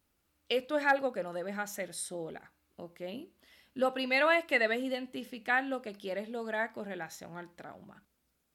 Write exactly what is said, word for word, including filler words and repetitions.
esto es algo que no debes hacer sola, ¿ok? Lo primero es que debes identificar lo que quieres lograr con relación al trauma.